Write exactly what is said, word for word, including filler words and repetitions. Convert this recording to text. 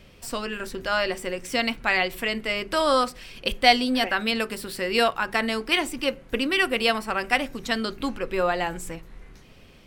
sobre el resultado de las elecciones para el Frente de Todos. Está en línea también lo que sucedió acá en Neuquén, así que primero queríamos arrancar escuchando tu propio balance.